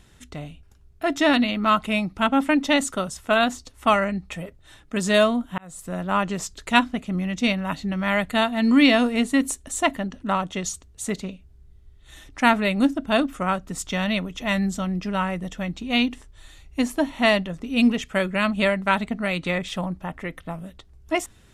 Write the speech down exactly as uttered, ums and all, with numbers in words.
Day, a journey marking Papa Francesco's first foreign trip. Brazil has the largest Catholic community in Latin America, and Rio is its second largest city. Travelling with the Pope throughout this journey, which ends on July the twenty-eighth, is the head of the English programme here at Vatican Radio, Sean Patrick Lovett.